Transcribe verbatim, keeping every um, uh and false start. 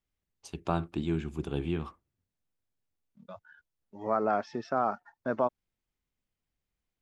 C'est pas un pays où je voudrais vivre. Voilà, c'est ça. Mais par